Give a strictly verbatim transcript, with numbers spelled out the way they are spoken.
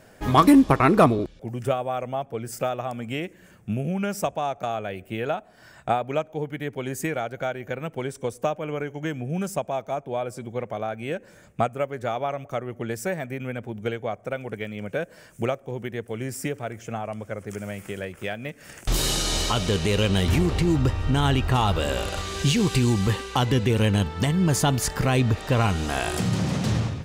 මගෙන් පටන් ගමු. කුඩු ජාවාර්මා පොලිස් රාලහාමිගේ මුහුණ සපා කාලයි කියලා බුලත් කොහොපිටියේ පොලිසිය රාජකාරී කරන පොලිස් කොස්තාපල්වරයෙකුගේ මුහුණ සපාකා තුවාල සිදු කර පලා ගිය මද්‍රව්‍ය ජාවාරම් කරුවෙකු ලෙස හැඳින්වෙන පුද්ගලයෙකු අත්අඩංගුවට ගැනීමට බුලත් කොහොපිටියේ පොලිසිය පරීක්ෂණ ආරම්භ කර තිබෙනවායි කියලායි කියන්නේ. අද දෙරණ YouTube නාලිකාව YouTube අද දෙරණ දැන්ම සබස්ක්‍රයිබ් කරන්න.